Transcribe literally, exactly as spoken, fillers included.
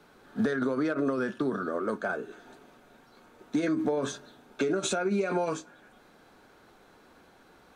del gobierno de turno local. Tiempos que no sabíamos